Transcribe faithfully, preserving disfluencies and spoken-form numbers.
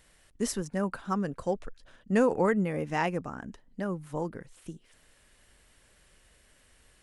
This was no common culprit, no ordinary vagabond, no vulgar thief.